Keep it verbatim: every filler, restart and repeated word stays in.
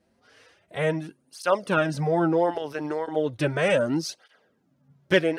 and sometimes more normal than normal demands, but in